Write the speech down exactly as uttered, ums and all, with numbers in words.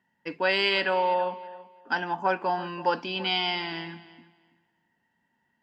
de cuero, a lo mejor con botines